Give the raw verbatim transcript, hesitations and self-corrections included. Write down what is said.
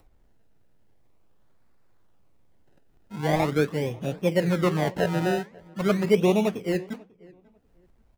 यार देखो अगर मुझे मौका मिले, मतलब मुझे दोनों में से एक